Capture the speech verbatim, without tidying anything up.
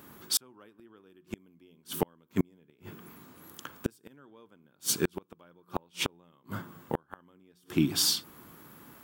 So rightly related human beings form a community. This interwovenness is what the Bible calls shalom, or harmonious peace.